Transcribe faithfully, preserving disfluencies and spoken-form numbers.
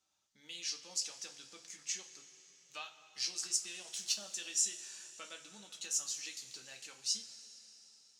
mais je pense qu'en termes de pop culture, va, j'ose l'espérer, en tout cas intéresser pas mal de monde. En tout cas, c'est un sujet qui me tenait à cœur aussi.